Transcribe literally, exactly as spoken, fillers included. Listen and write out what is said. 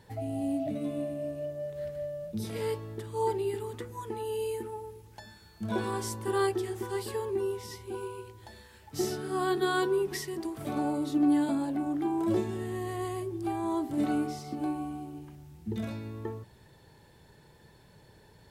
Φίλοι, και το όνειρο του ονείρου αστράκια θα χιονίσει, σαν άνοιξε το φως μια λουλουδένια βρύση.